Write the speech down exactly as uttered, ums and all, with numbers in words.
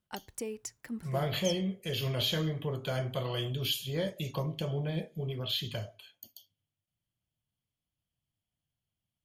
Mannheim és una seu important per a la indústria i compta amb una universitat.